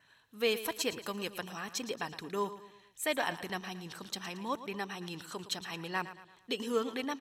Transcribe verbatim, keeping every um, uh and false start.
về phát triển công nghiệp văn hóa trên địa bàn thủ đô giai đoạn từ năm hai nghìn không trăm hai mươi mốt đến năm hai nghìn không trăm hai mươi lăm, định hướng đến năm